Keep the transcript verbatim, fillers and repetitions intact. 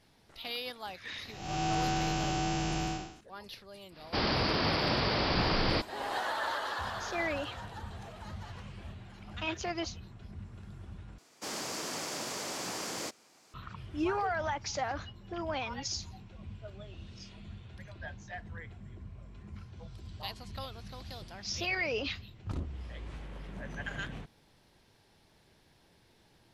pay like two, pay, like one trillion dollars. Siri, answer this. You or Alexa, who wins? Guys, let's go. Let's go kill Darth Vader. Siri.